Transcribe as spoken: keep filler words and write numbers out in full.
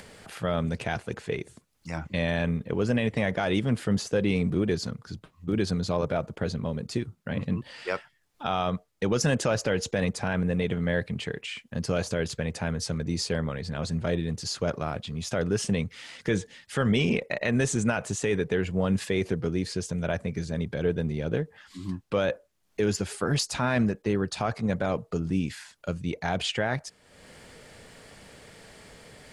from the Catholic faith. Yeah. And it wasn't anything I got even from studying Buddhism, because Buddhism is all about the present moment too. Right. Mm-hmm. And yep. um, it wasn't until I started spending time in the Native American church, until I started spending time in some of these ceremonies, and I was invited into Sweat Lodge, and you start listening. Because for me, and this is not to say that there's one faith or belief system that I think is any better than the other, mm-hmm. but it was the first time that they were talking about belief of the abstract